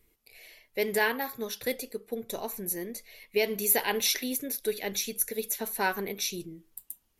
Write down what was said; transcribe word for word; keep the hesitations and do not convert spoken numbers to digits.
Wenn danach nur strittige Punkte offen sind, werden diese anschließend durch ein Schiedsgerichtsverfahren entschieden.